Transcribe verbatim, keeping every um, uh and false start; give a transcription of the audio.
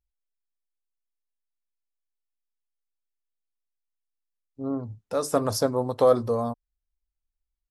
مم. تأثر نفسيا بموت والده اه.